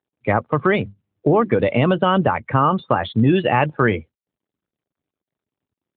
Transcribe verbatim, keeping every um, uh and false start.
Gap for free, or go to amazon.com slash news ad free.